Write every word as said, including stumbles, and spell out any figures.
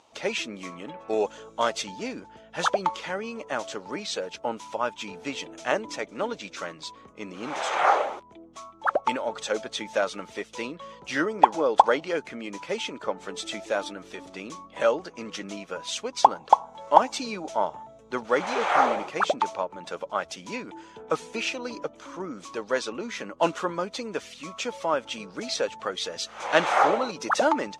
Education Union, or I T U, has been carrying out a research on five G vision and technology trends in the industry. In October two thousand fifteen, during the World Radio Communication Conference two thousand fifteen, held in Geneva, Switzerland, I T U R, the Radio Communication Department of I T U, officially approved the resolution on promoting the future five G research process and formally determined